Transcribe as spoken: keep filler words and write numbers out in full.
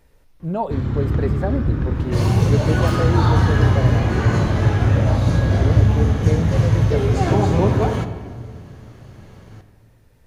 No, y pues precisamente porque yo quería pedir dos cosas para la Uno, ¿qué, qué internet está? ¿Cómo? ¿Cómo?